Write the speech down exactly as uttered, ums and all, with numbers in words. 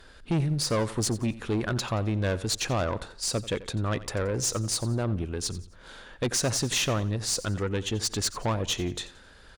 He himself was a weakly and highly nervous child, subject to night terrors and somnambulism, excessive shyness and religious disquietude.